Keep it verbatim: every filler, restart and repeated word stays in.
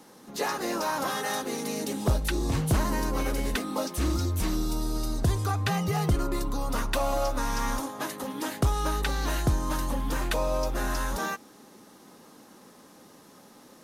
Jami wa wana mini nimbo tutu, wana mini nimbo tutu. Nko pedia jinu bingu makoma, makoma, makoma, makoma, makoma.